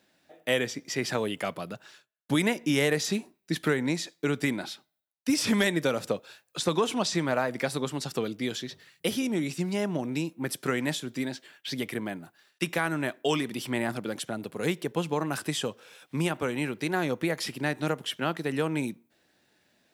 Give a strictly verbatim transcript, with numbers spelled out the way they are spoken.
αίρεση σε εισαγωγικά πάντα, που είναι η αίρεση της πρωινής ρουτίνας. Τι σημαίνει τώρα αυτό? Στον κόσμο μας σήμερα, ειδικά στον κόσμο της αυτοβελτίωσης, έχει δημιουργηθεί μια αιμονή με τις πρωινές ρουτίνες συγκεκριμένα. Τι κάνουν όλοι οι επιτυχημένοι άνθρωποι όταν ξυπνάνε το πρωί και πώς μπορώ να χτίσω μια πρωινή ρουτίνα η οποία ξεκινάει την ώρα που ξυπνάω και τελειώνει